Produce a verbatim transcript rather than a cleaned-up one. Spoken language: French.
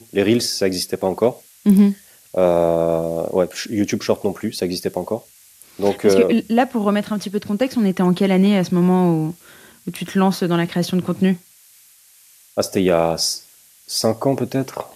Les Reels, ça n'existait pas encore. Mm-hmm. Euh, ouais, YouTube Short non plus, ça n'existait pas encore. Donc, Parce euh... que là, pour remettre un petit peu de contexte, on était en quelle année à ce moment où, où tu te lances dans la création de contenu ? Ah, c'était il y a cinq ans peut-être.